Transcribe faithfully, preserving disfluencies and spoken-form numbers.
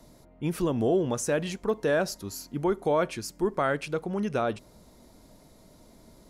inflamou uma série de protestos e boicotes por parte da comunidade.